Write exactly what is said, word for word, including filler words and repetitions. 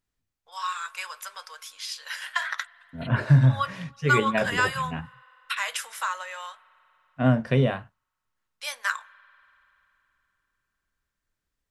哇，给我这么多提示，我这个应该那我可要用不会太难。排除法了哟。嗯，可以啊。电脑。